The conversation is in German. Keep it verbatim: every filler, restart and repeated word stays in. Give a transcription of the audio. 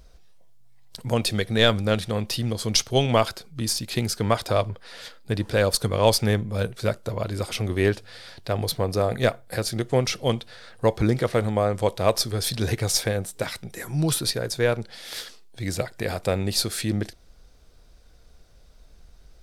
Monty McNair, wenn da nicht noch ein Team noch so einen Sprung macht, wie es die Kings gemacht haben, ne, die Playoffs können wir rausnehmen, weil, wie gesagt, da war die Sache schon gewählt. Da muss man sagen, ja, herzlichen Glückwunsch. Und Rob Pelinka vielleicht nochmal ein Wort dazu, weil viele Lakers-Fans dachten, der muss es ja jetzt werden. Wie gesagt, der hat dann nicht so viel mit